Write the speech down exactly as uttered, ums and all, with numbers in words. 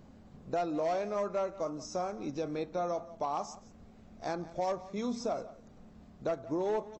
The law and order concern is a matter of past, and for future, the growth